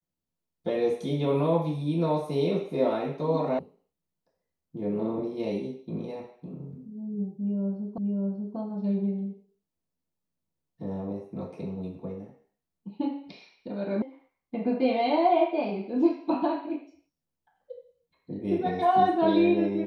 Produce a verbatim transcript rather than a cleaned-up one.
Pero es que yo no vi, no sé, usted va ahí todo raro. Yo no vi ahí, y mira, mm, Dios, está demasiado lleno. a ver, no, que muy buena. Yo me reí. Entonces, este, entonces, padre. Se me acaba de salir.